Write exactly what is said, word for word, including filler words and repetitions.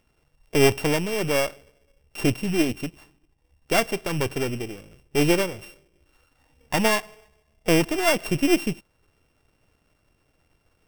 ortalama ya da kötü bir ekip gerçekten batırabilir yani. Beceremez. Ama orta veya kötü bir